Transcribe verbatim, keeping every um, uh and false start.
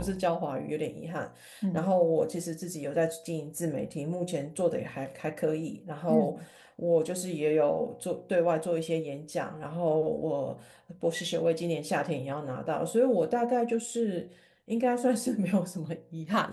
是教华语有点遗憾、嗯、然后我其实自己有在经营自媒体，目前做的也还还可以，然后我就是也有做对外做一些演讲，然后我博士学位今年夏天也要拿到，所以我大概就是应该算是没有什么遗憾。